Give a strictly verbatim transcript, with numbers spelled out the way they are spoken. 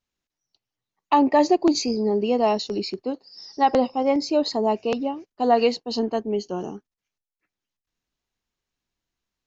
En cas de coincidir en el dia de la sol·licitud, la preferència us serà aquella que l'hagués presentat més d'hora.